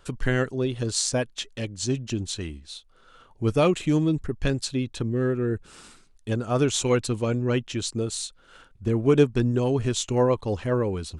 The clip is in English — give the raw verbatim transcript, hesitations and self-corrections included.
apparently has such exigencies. Without human propensity to murder and other sorts of unrighteousness, there would have been no historical heroism.